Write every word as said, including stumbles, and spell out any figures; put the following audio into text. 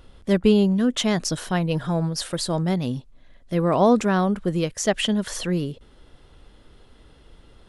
There being no chance of finding homes for so many, they were all drowned with the exception of three.